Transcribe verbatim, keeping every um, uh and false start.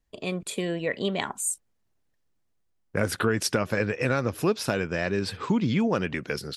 into your emails. That's great stuff. And and on the flip side of that is, who do you want to do business